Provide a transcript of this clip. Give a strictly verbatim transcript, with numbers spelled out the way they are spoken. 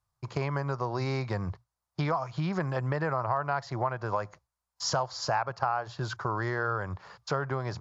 He came into the league, and he he even admitted on Hard Knocks he wanted to like self-sabotage his career and started doing his